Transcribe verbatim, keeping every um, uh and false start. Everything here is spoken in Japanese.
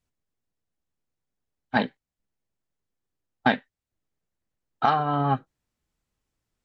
はい。はい。あ